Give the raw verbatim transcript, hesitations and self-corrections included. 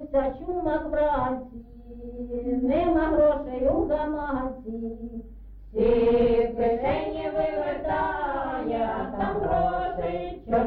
За чумак вранці, нема грошей у гаманці, всі в кишені вивертає, там грошей.